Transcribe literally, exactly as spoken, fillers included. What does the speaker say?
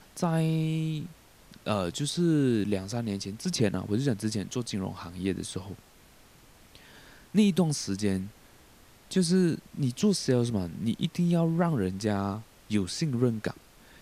在呃，就是两三年前之前啊，我就讲之前做金融行业的时候，那一段时间，就是你做 sales 嘛，你一定要让人家有信任感，